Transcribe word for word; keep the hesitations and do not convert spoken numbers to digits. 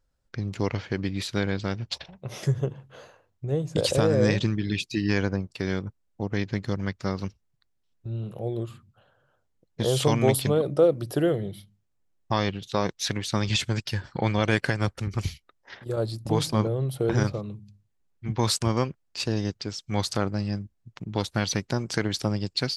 Benim coğrafya bilgisi de rezalet. Neyse İki tane ee nehrin birleştiği yere denk geliyordu. Orayı da görmek lazım. Hmm, olur. Bir En son sonraki Bosna'da bitiriyor muyuz? hayır daha Sırbistan'a geçmedik ya. Onu araya kaynattım ben. Ya ciddi misin? Ben Bosna onu söyledin aynen. sandım. Bosna'dan şeye geçeceğiz. Mostar'dan yani Bosna Hersek'ten Sırbistan'a geçeceğiz.